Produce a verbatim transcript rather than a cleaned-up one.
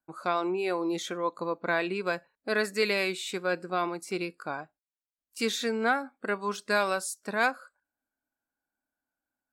в холме у неширокого пролива, разделяющего два материка. Тишина пробуждала страх,